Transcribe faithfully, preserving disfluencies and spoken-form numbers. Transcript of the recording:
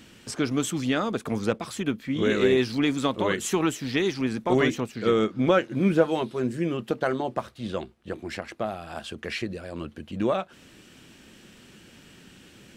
Parce que je me souviens, parce qu'on ne vous a pas reçu depuis, oui, et oui. je voulais vous entendre oui. sur le sujet, et je ne vous les ai pas oui. entendus sur le sujet. Euh, moi, nous avons un point de vue non, totalement partisan. C'est-à-dire qu'on ne cherche pas à se cacher derrière notre petit doigt.